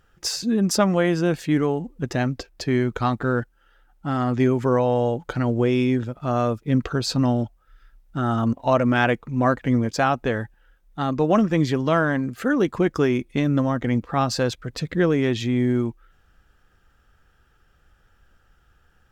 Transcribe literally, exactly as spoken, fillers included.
It's in some ways a futile attempt to conquer uh, the overall kind of wave of impersonal, um, automatic marketing that's out there. Uh, but one of the things you learn fairly quickly in the marketing process, particularly as you